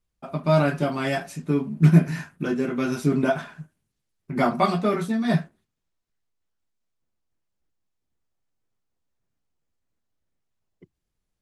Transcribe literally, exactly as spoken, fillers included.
apa Ranca Maya situ belajar bahasa Sunda. Gampang atau harusnya Maya?